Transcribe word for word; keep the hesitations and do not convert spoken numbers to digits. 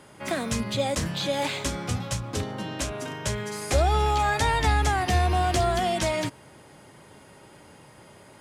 참 째째